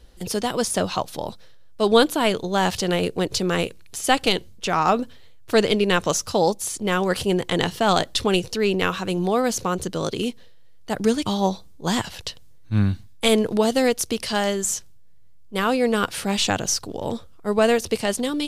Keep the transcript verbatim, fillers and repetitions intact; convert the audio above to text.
And so that was so helpful. But once I left and I went to my second job for the Indianapolis Colts, now working in the N F L at twenty-three, now having more responsibility, that really all left. Mm. And whether it's because now you're not fresh out of school, or whether it's because now maybe